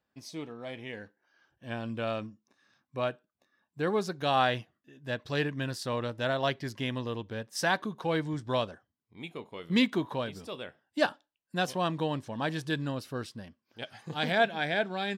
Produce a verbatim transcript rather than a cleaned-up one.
Suitor right here. And, um, but there was a guy that played at Minnesota that I liked his game a little bit. Saku Koivu's brother. Mikko Koivu. Mikko Koivu. He's still there. Yeah. And that's yeah. why I'm going for him. I just didn't know his first name. Yeah. I had, I had Ryan